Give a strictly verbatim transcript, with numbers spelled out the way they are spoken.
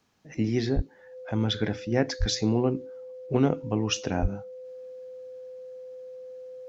Llisa amb esgrafiats que simulen una balustrada.